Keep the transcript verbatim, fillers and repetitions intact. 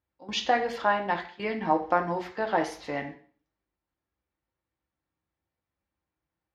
umsteigefrei nach Kielen Hauptbahnhof gereist werden.